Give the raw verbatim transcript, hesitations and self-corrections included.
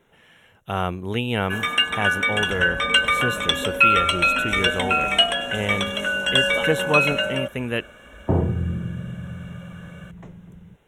Um, Liam has an older sister, Sophia, who's two years older, and it just wasn't anything that